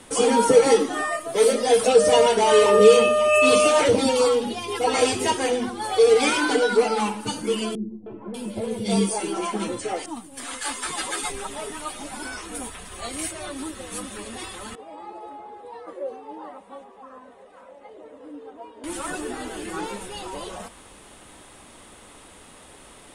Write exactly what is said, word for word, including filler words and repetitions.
Sinusunod, dahil kausama dalam ni, isorhin, palaitakan, ilan tanugwa na pagdingin.